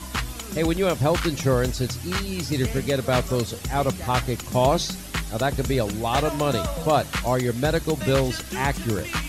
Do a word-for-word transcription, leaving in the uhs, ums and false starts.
Hey, when you have health insurance, it's easy to forget about those out-of-pocket costs. Now, that could be a lot of money, but are your medical bills accurate?